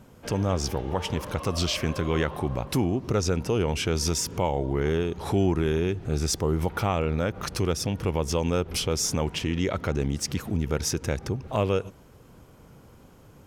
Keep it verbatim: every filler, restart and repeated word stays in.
To nazwał właśnie w katedrze świętego Jakuba. Tu prezentują się zespoły, chóry, zespoły wokalne, które są prowadzone przez nauczycieli akademickich uniwersytetu, ale